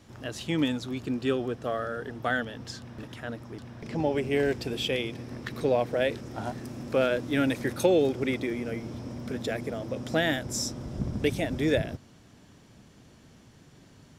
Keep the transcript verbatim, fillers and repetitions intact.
As humans, we can deal with our environment mechanically. You come over here to the shade to cool off, right? Uh-huh. But, you know, and if you're cold, what do you do? You know, you put a jacket on. But plants, they can't do that.